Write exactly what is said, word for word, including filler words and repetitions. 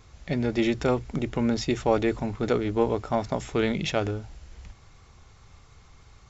and the digital diplomacy four day concluded with both accounts not following each other